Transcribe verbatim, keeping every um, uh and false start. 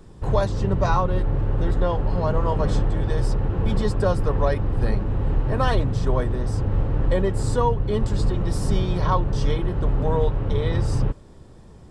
question about it. There's no, oh, I don't know if I should do this. He just does the right thing. And I enjoy this. And it's so interesting to see how jaded the world is.